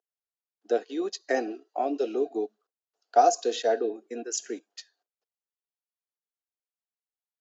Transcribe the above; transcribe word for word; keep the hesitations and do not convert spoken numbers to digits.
The huge N on the logo cast a shadow in the street.